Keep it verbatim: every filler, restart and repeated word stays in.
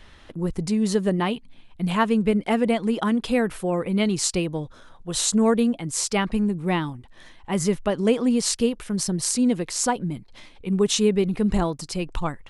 with the dews of the night, and having been evidently uncared for in any stable, was snorting and stamping the ground, as if but lately escaped from some scene of excitement in which he had been compelled to take part.